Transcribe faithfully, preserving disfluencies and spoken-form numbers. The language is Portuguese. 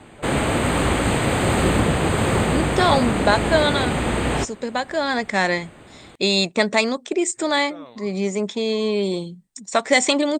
Então, bacana, super bacana, cara. E tentar ir no Cristo, né? Então, Dizem que. Só que é sempre muito